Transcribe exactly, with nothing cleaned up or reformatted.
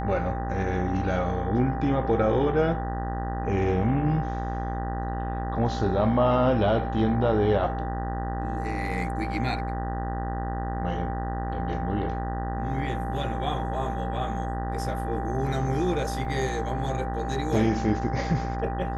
Bueno, eh, y la última por ahora, eh, ¿cómo se llama la tienda de Apple? Eh, Wikimark. Bien, bien, bien, muy bien. Muy bien, bueno, vamos, vamos, vamos. Esa fue una muy dura, así que vamos a responder igual. Sí, sí, sí.